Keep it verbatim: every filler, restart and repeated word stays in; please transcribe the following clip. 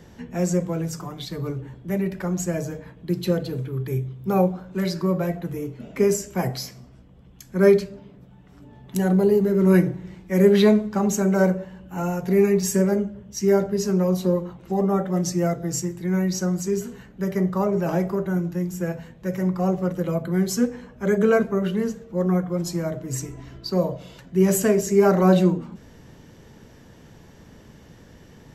as a police constable, then it comes as a discharge of duty. Now let's go back to the case facts. Right? Normally you may be knowing a revision comes under uh, three ninety-seven C R P C and also four oh one C R P C. three ninety-seven says they can call the High Court and things, uh, they can call for the documents. A regular provision is four oh one C R P C. So the S I C R Raju